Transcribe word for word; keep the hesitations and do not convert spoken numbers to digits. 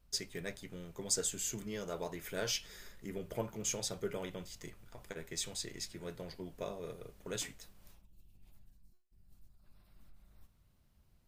c'est qu'il y en a qui vont commencer à se souvenir d'avoir des flashs, et ils vont prendre conscience un peu de leur identité. Après, la question, c'est est-ce qu'ils vont être dangereux ou pas euh, pour la suite.